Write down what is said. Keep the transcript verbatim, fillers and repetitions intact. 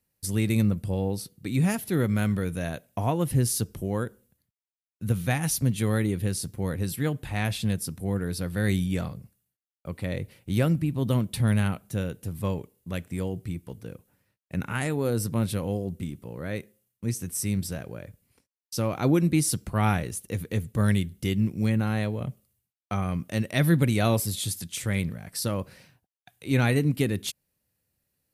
leading in the polls, but you have to remember that all of his support, the vast majority of his support, his real passionate supporters are very young. Okay, young people don't turn out to to vote like the old people do, and Iowa is a bunch of old people, right? At least it seems that way. So I wouldn't be surprised if if Bernie didn't win Iowa, um, and everybody else is just a train wreck. So, you know, I didn't get a. Ch-